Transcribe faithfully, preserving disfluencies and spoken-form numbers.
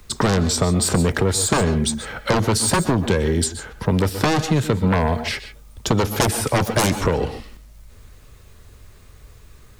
grandson Sir Nicholas Soames over several days from the thirtieth of March to the fifth of April.